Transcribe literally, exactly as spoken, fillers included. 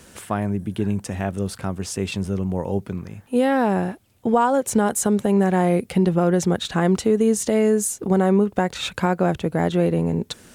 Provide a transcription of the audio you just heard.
finally beginning to have those conversations a little more openly? Yeah. While it's not something that I can devote as much time to these days, when I moved back to Chicago after graduating in